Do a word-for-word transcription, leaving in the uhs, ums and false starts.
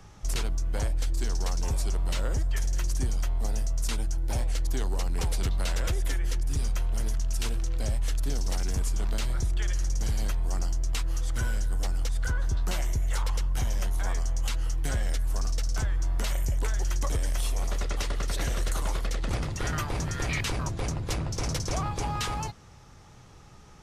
To the back, still running to the back. Still running to the back, still running to the back. Still running to the back, still running to the back. Bag runner, bag runner, bag, bag runner, bag runner, bag, bag runner, bag runner.